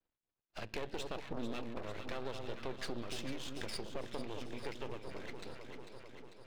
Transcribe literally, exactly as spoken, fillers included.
Aquest està format per arcades de totxo massís que suporten les bigues de la coberta.